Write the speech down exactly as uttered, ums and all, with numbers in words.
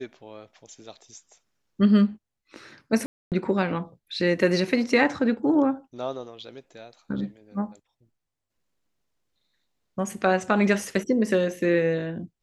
pour, euh, pour ces artistes. Mhm. Ouais, ça du courage, hein. J'ai- T'as déjà fait du théâtre du coup? Ouais. Non, non, non, jamais de théâtre, Ouais. jamais de- Non, d'impro. non, c'est pas, c'est pas un exercice facile, mais c'est, c'est-